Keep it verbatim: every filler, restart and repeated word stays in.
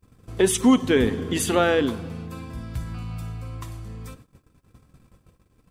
Escute, Israel.